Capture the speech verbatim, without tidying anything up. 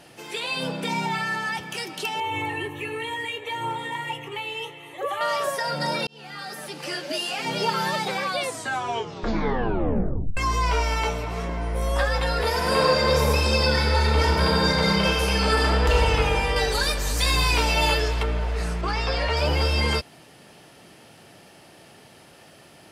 Think that I could care if you really don't like me. Find somebody else, it could be anyone else. I don't know when to see you and I never wanna meet you again. What's that? When you're angry,